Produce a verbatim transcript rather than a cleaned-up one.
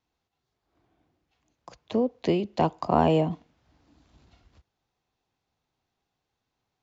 кто ты такая